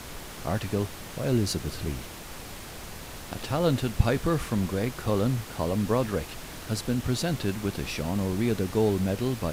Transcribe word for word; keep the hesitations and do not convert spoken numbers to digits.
Article by Elizabeth Lee. A talented piper from Graiguecullen, Colin Broderick, has been presented with the Sean O'Riordan Gold Medal by